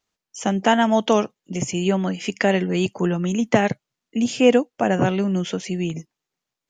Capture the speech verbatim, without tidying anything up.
Santana Motor decidió modificar el vehículo militar ligero para darle un uso civil.